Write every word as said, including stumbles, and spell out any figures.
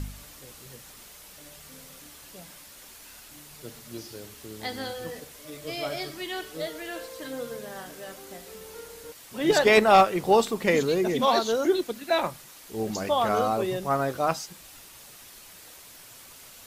Ja. Altså, et, et minut, et minut stillhed vil være passende. Vi skal ind og i gruslokalet, ikke? Jeg står hernede for det der. Oh my god, du brænder i græs.